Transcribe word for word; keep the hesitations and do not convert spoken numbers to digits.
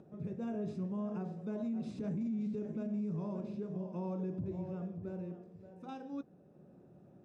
پدر شما اولین شهید بنی هاشم و آل پیغمبره. فرمود